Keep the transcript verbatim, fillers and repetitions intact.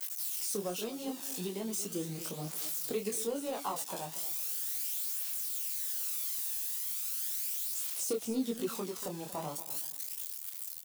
С уважением, Елена Сидельникова. Предисловие автора. Все книги приходят ко мне пора.